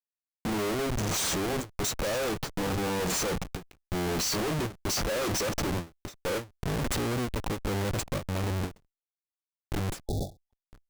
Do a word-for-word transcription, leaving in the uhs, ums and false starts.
Ну, все пускают, но сегодня пускают, завтра не пускают. Ну, теория какой-то распад, наверное.